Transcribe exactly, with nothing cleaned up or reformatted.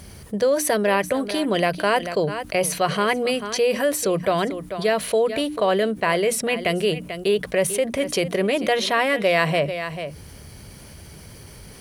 दो सम्राटों की मुलाकात को एस्फ़हान में चेहल सोटॉन या फ़ोर्टी कॉलम पैलेस में टंगे एक प्रसिद्ध चित्र में दर्शाया गया है।